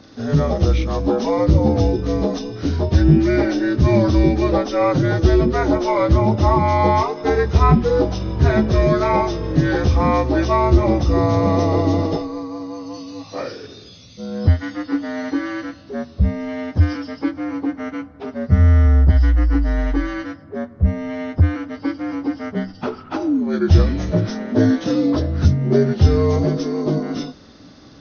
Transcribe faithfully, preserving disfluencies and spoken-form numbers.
तेरा नशा मेहमानों का, इनमें ही दौड़ो बना चाहे दिल मेहमानों का। तेरे खातिर है तोड़ा ये ख्वाब दीवानों का। मेरे जान, मेरे जान, मेरे जान।